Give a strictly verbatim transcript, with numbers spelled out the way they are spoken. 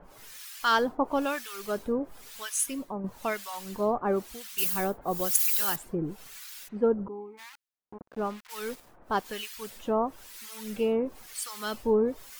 পালসকলৰ দুৰ্গটো পশ্চিম অংশৰ বংগ আৰু পূব বিহাৰত অৱস্থিত আছিল, য'ত গৌড়, বিক্ৰমপুৰ, পাটলিপুত্ৰ, মুংগেৰ, সোমাপুৰ,